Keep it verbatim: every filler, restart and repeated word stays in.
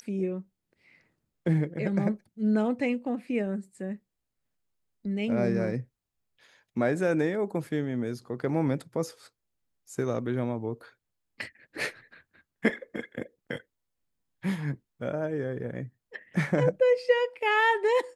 confio. Eu não, não tenho confiança Ai, nenhuma. ai. Mas é, nem eu confio em mim mesmo. Qualquer momento eu posso, sei lá, beijar uma boca. Ai, ai, ai. Tô chocada.